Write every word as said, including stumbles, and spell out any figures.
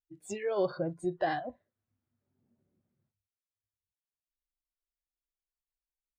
鸡肉和鸡蛋。